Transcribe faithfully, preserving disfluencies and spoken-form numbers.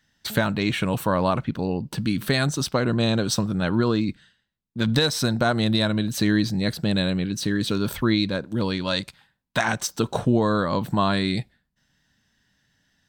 foundational for a lot of people to be fans of Spider-Man. It was something that really, this and Batman the Animated Series and the X-Men Animated Series are the three that really, like, that's the core of my